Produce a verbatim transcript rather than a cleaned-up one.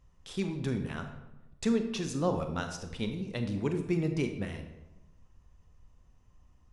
He will do now. Two inches lower, Master Penny, and he would have been a dead man.